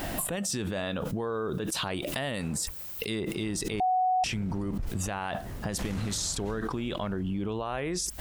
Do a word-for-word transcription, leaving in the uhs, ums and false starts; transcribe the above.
offensive end, were the tight ends. It is a group that has been historically underutilized.